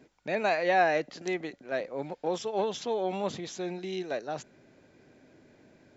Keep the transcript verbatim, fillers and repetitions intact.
Then like ya actually be like almo~ also also almost recently like last